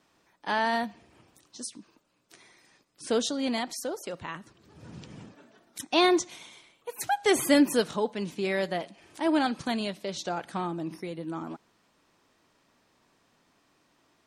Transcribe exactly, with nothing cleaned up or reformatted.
Uh, just socially inept sociopath. And it's with this sense of hope and fear that I went on plenty of fish dot com and created an online